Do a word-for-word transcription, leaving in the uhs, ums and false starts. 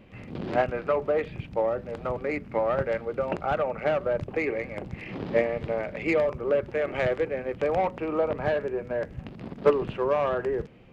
And there's no basis for it, and there's no need for it, and we don't. I don't have that feeling, and and uh, he ought to let them have it, and if they want to, let them have it in their little sorority.